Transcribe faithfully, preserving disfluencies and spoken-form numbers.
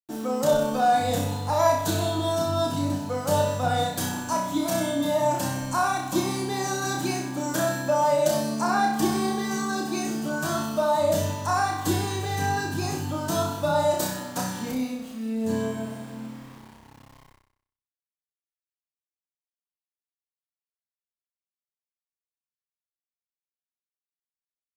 for a fight. I came here looking for a fight. I came here, I came here looking for a fight. I came here looking for a fight. I came here looking for a fight. I came here.